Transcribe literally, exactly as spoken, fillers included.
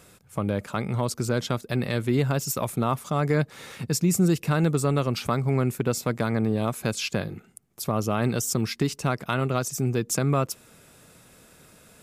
Von der Krankenhausgesellschaft N R W heißt es auf Nachfrage, es ließen sich keine besonderen Schwankungen für das vergangene Jahr feststellen. Zwar seien es zum Stichtag einunddreißigsten Dezember